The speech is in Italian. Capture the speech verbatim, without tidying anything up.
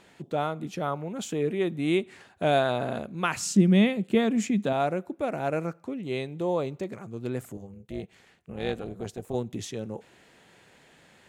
diciamo una serie di eh, massime che è riuscita a recuperare raccogliendo e integrando delle fonti. Non è detto che queste fonti siano